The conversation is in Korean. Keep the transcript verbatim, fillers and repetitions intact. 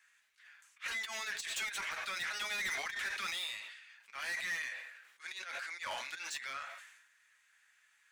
한 영혼을 집중해서 봤더니, 한 영혼에게 몰입했더니 나에게 은이나 금이 없는지가